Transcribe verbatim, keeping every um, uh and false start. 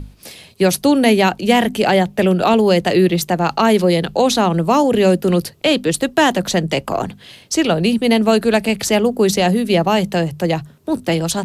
Jos tunne- ja järkiajattelun alueita yhdistävä aivojen osa on vaurioitunut, ei pysty päätöksentekoon. Silloin ihminen voi kyllä keksiä lukuisia hyviä vaihtoehtoja, mutta ei osaa